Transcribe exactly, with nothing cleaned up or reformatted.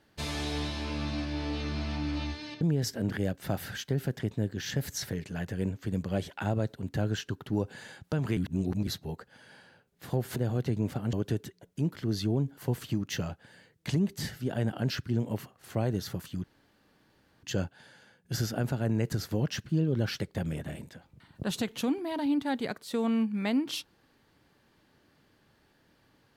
Mir ist Andrea Pfaff, stellvertretende Geschäftsfeldleiterin für den Bereich Arbeit und Tagesstruktur beim Rewe Duisburg. Frau von der heutigen Veranstaltung Inklusion for Future. Klingt wie eine Anspielung auf Fridays for Future. Ist es einfach ein nettes Wortspiel oder steckt da mehr dahinter? Da steckt schon mehr dahinter. Die Aktion Mensch